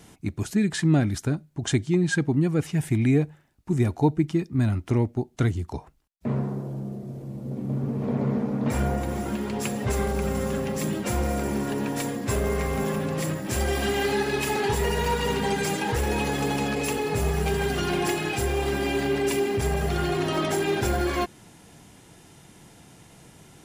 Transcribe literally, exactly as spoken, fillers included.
Υποστήριξη μάλιστα που ξεκίνησε από μια βαθιά φιλία που διακόπηκε με έναν τρόπο τραγικό.